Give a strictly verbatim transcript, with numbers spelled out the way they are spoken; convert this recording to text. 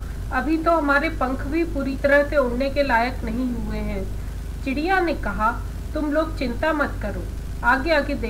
अभी तो हमारे पंख भी पूरी तरह से उड़ने के लायक नहीं हुए हैं। चिड़िया ने कहा, तुम लोग चिंता मत करो, आगे आगे